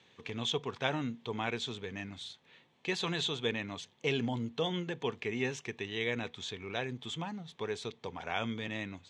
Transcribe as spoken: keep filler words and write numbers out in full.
porque no soportaron tomar esos venenos. ¿Qué son esos venenos? El montón de porquerías que te llegan a tu celular en tus manos. Por eso tomarán venenos.